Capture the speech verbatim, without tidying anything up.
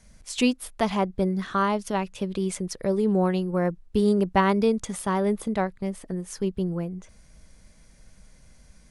Streets that had been hives of activity since early morning were being abandoned to silence and darkness and the sweeping wind.